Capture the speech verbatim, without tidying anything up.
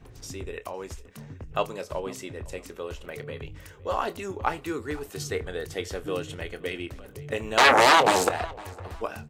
see that it always, helping us always see that it takes a village to make a baby. Well, I do, I do agree with the statement that it takes a village to make a baby, and no one knows that. Well,